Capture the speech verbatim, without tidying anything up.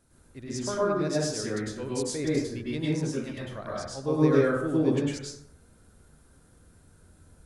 It is hardly necessary to devote space to the beginnings of the enterprise, although they are full of interest.